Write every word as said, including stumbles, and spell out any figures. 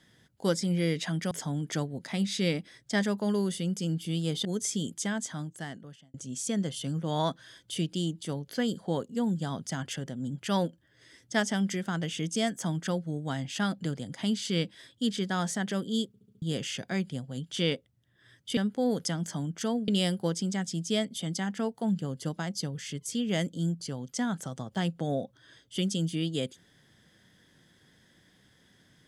国庆日长周从周五开始，加州公路巡警局也是鼓起加强在洛杉矶县的巡逻，取缔酒醉或用药驾车的民众。加强执法的时间从周五晚上六点开始，一直到下周一夜十二点为止。全部将从周五年国庆假期间，全加州共有九百九十七人因酒驾遭到逮捕。巡警局也